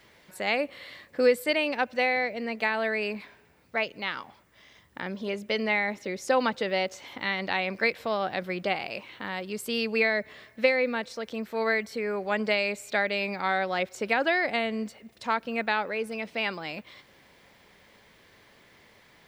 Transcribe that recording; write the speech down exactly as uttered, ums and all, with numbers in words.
say, who is sitting up there in the gallery right now. Um, he has been there through so much of it, and I am grateful every day. Uh, you see, we are very much looking forward to one day starting our life together and talking about raising a family.